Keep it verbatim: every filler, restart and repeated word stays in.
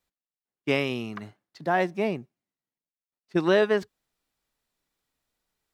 Gain. To die is gain. To live is